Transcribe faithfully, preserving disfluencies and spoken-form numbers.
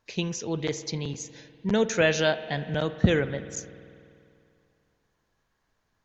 Kings or destinies, no treasure and no pyramids.